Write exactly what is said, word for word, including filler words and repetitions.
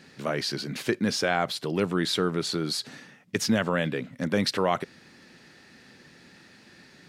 devices and fitness apps, delivery services. It's never ending. And thanks to Rocket